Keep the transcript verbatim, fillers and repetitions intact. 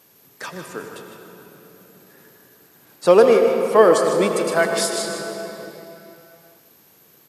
Comfort. So let me first read the text